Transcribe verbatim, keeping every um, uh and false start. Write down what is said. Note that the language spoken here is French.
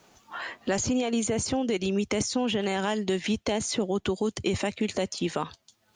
La signalisation des limitations générales de vitesse sur autoroute est facultative.